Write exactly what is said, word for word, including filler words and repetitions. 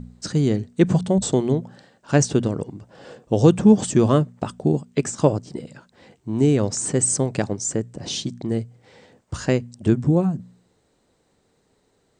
réel, et pourtant son nom reste dans l'ombre. Retour sur un parcours extraordinaire. Né en seize cent quarante-sept à Chitenay, près de Blois,